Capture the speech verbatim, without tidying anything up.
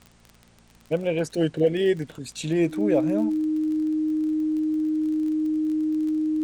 Même les restos étoilés, des trucs stylés et tout, y a rien?